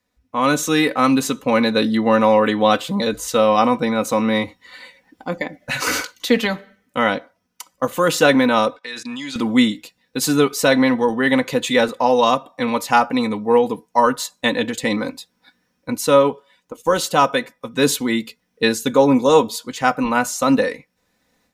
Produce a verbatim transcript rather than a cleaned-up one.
Honestly, I'm disappointed that you weren't already watching it, so I don't think that's on me. Okay. True, true. All right. Our first segment up is News of the Week. This is the segment where we're going to catch you guys all up in what's happening in the world of arts and entertainment. And so the first topic of this week is the Golden Globes, which happened last Sunday.